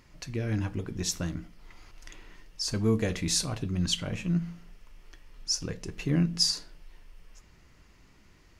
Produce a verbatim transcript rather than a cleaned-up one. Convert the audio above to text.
to go and have a look at this theme. So we'll go to Site Administration, select Appearance,